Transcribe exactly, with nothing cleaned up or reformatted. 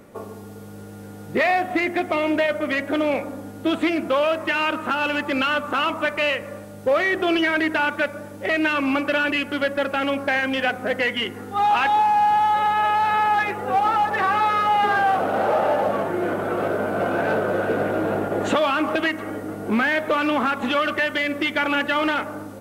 जे सिख कौम दे भविख नूं तुसीं दो चार साल विच ना साਂਭ सके, कोई दुनिया की ताकत इन्हां मंदिरां दी पवित्रता नूं कायम नहीं रख सकेगी। सो अंत विच मैं तुहानूं हथ जोड़ के बेनती करना चाहुंदा,